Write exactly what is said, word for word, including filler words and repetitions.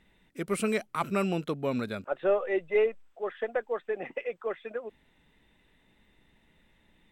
এই প্রসঙ্গে আপনার মন্তব্য আমরা জানব। আচ্ছা, এই যে কোশ্চেনটা করছেন এই কোশ্চেনের